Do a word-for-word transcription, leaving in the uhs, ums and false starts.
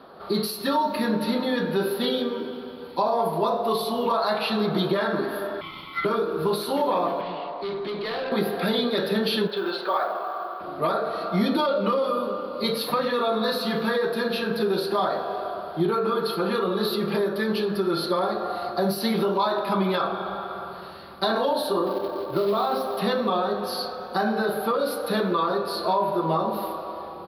It still continued the theme of what the surah actually began with. The, the surah, it began with paying attention to the sky, right? You don't know it's Fajr unless you pay attention to the sky. You don't know it's Fajr unless you pay attention to the sky and see the light coming out. And also, the last ten nights and the first ten nights of the month,